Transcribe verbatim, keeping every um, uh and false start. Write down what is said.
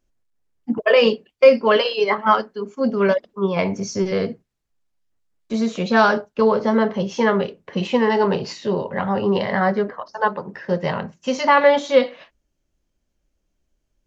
国内在国内，然后读复读了一年，就是就是学校给我专门培训了美培训的那个美术，然后一年，然后就考上了本科这样子。其实他们是